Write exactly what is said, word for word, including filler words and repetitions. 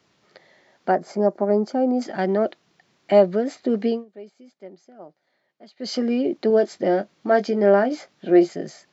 But Singaporean Chinese are not averse to being racist themselves, especially towards the marginalized races.